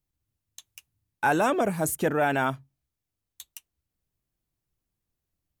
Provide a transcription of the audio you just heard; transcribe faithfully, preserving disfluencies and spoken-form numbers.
Alamar hasken rana